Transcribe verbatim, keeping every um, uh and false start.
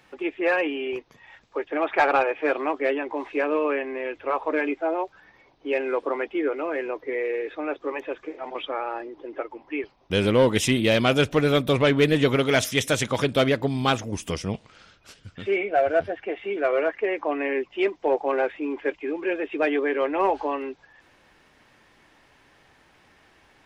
noticia y pues tenemos que agradecer, ¿no?, que hayan confiado en el trabajo realizado y en lo prometido, ¿no?, en lo que son las promesas que vamos a intentar cumplir. Desde luego que sí, y además después de tantos vaivenes yo creo que las fiestas se cogen todavía con más gustos, ¿no? Sí, la verdad es que sí, la verdad es que con el tiempo, con las incertidumbres de si va a llover o no, con